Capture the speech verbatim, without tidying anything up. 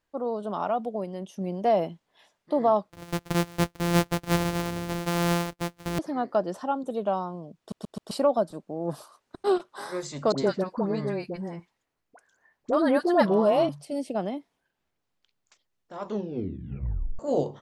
으로 좀 알아보고 있는 중인데 또 음. 막 음. 생활까지 사람들이랑 붙 싫어 가지고 그럴 수 있지. 그것도 좀 좀 고민 고민중이긴 중이긴 해. 해. 너는 너는 요즘에 요즘에 뭐 해? 어. 쉬는 시간에? 나도 고